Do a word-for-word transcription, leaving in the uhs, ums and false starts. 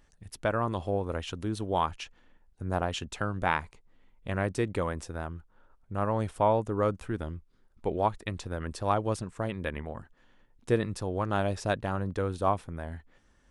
It's better on the whole that I should lose a watch than that I should turn back. And I did go into them, not only followed the road through them, but walked into them until I wasn't frightened anymore. Did it until one night I sat down and dozed off in there.